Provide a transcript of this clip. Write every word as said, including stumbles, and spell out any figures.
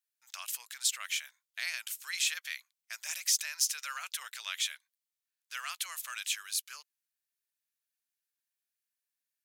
thoughtful construction, and free shipping, and that extends to their outdoor collection. Their outdoor furniture is built